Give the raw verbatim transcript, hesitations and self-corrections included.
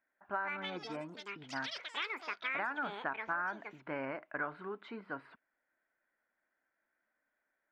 plánuje deň inak. Ráno sa pán D rozlúči so